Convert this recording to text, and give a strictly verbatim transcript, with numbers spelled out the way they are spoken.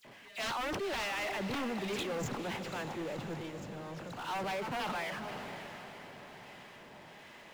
And honestly, like I, I didn't even believe it was gonna happen until it actually is, you know. Cause I was like kind of like